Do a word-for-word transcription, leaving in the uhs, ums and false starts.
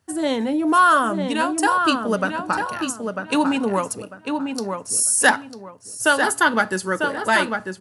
and your mom, you know, tell mom, people about you know, the podcast. Tell people about it would mean the world to me. It would mean the world to me. So, so let's talk about this real quick. So let's like, talk about this.